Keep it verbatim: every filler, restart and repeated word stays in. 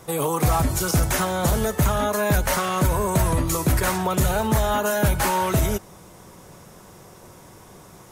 हो राजस्थान थारे थारो लुक मन मारे गोली।